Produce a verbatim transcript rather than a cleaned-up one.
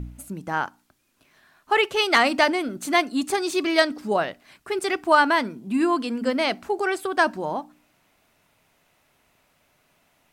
했습니다. 허리케인 아이다는 지난 이천이십일 년 구월 퀸즈를 포함한 뉴욕 인근에 폭우를 쏟아부어